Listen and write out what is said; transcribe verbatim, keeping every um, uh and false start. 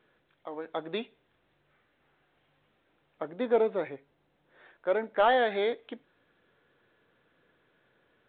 अगदी अगदी गरज आहे. कारण काय आहे की